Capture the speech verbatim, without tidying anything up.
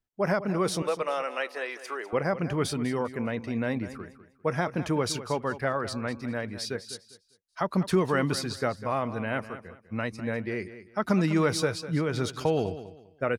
What happened to us in Lebanon in nineteen eighty-three? What happened to us in New York in nineteen ninety-three? What happened to us at Khobar Towers in nineteen ninety-six? How come two of our embassies got bombed in Africa in nineteen ninety-eight? How come the U S S U S S Cole got